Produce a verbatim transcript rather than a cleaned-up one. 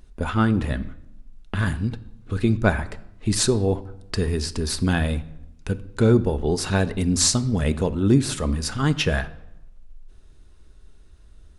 behind him, and, looking back, he saw, to his dismay, that Gobobbles had in some way got loose from his high chair.